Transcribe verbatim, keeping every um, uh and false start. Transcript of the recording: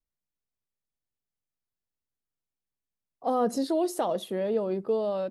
呃，其实我小学有一个